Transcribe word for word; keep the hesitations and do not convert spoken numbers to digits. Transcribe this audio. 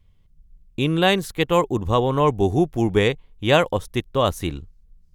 Inline স্কেটৰ উদ্ভাৱনৰ বহু পূৰ্বে ইয়াৰ অস্তিত্ব আছিল।